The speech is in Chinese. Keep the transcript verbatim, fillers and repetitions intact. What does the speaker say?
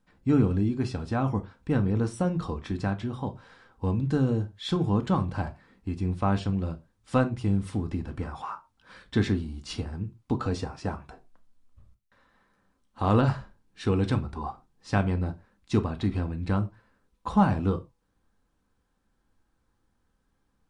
又有了一个小家伙变为了三口之家之后，我们的生活状态已经发生了翻天覆地的变化，这是以前不可想象的。好了，说了这么多，下面呢就把这篇文章快乐